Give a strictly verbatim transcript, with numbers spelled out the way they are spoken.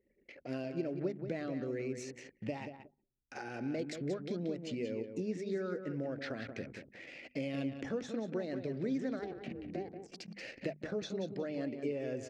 uh, you know, with boundaries that Uh, makes working with you easier and more attractive. And personal brand, the reason I'm convinced that personal brand is